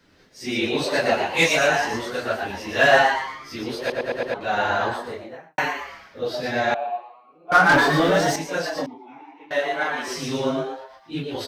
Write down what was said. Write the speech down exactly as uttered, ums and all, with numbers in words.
Si buscas la riqueza, si buscas la felicidad, si buscas la austeridad, o sea, vamos, no necesitas como tener una visión imposible.